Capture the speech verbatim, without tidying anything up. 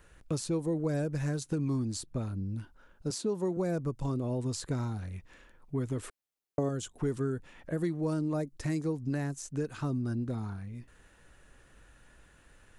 A silver web has the moon spun, a silver web upon all the sky, where the stars quiver, every one like tangled gnats that hum and die.